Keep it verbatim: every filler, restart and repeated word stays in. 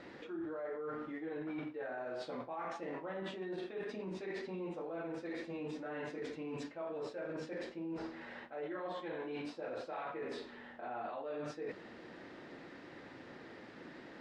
Screwdriver, you're going to need uh, some box end wrenches, fifteen sixteenths, eleven sixteenths, nine sixteenths, a couple of seven sixteenths. Uh, you're also going to need a set of sockets, uh, eleven sixteenths.